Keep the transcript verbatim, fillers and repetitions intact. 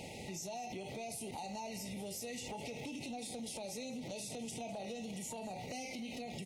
Eu peço a análise de vocês, porque tudo que nós estamos fazendo, nós estamos trabalhando de forma técnica, de